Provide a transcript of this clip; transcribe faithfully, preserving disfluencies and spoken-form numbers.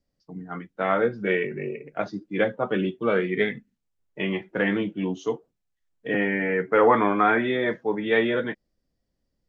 con mis amistades de, de asistir a esta película, de ir en, en estreno incluso. Eh, pero bueno, nadie podía ir en